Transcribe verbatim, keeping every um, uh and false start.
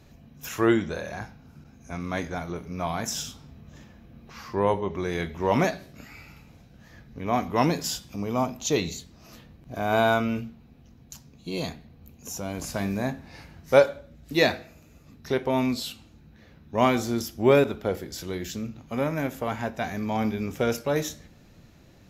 through there and make that look nice. Probably a grommet. We like grommets and we like cheese. Um, yeah, so same there. But yeah, clip-ons, risers were the perfect solution. I don't know if I had that in mind in the first place,